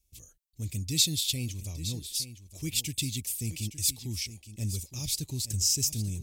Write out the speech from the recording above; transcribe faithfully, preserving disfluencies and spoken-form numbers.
When conditions change without notice, quick strategic thinking is crucial, and with obstacles consistently